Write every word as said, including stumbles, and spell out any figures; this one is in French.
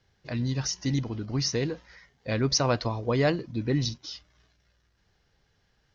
à l'Université libre de Bruxelles et à l'Observatoire royal de Belgique.